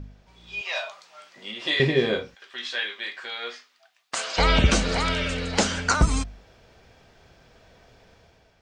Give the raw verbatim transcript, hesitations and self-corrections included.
Yeah. Yeah. Appreciate it, big cuz.